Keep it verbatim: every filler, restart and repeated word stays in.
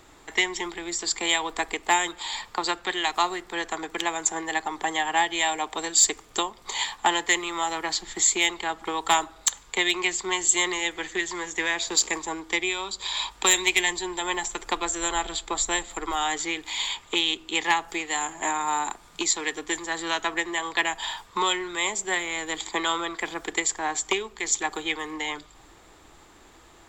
temps imprevistos que hi ha hagut aquest any, causat per la Covid, però també per l'avançament de la campanya agrària o la por del sector, a no tenir mà d'obra suficient, que va provocar que vingués més gent i de perfils més diversos que anys anteriors, podem dir que l'Ajuntament ha estat capaç de donar resposta de forma àgil i, i ràpida, eh, i sobretot ens ha ajudat a aprendre encara molt més de, del fenomen que es repeteix cada estiu, que és l'acolliment de